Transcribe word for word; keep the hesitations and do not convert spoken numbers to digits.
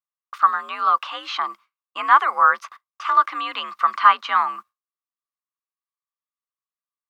from her new location. In other words, telecommuting from Taichung.